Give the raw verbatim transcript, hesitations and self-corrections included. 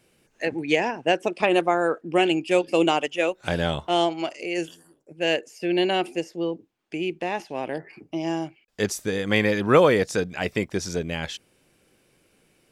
Yeah, that's a kind of our running joke, though not a joke. I know. Um, is that soon enough this will be basswater? Yeah. It's the. I mean, it really. It's a. I think this is a national.